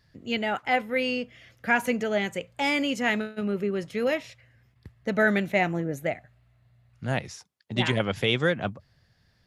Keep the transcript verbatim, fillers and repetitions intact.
You know, every Crossing Delancey, anytime a movie was Jewish, the Berman family was there. Nice. And did yeah. you have a favorite?